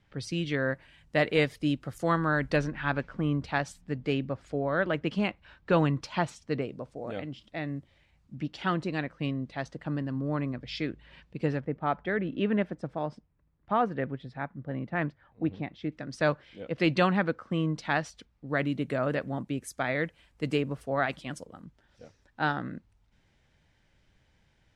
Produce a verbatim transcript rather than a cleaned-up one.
procedure that if the performer doesn't have a clean test the day before, like they can't go and test the day before yeah. and and be counting on a clean test to come in the morning of a shoot, because if they pop dirty, even if it's a false positive, which has happened plenty of times, we mm-hmm. can't shoot them. So yeah. if they don't have a clean test ready to go that won't be expired the day before, I cancel them. Yeah. Um,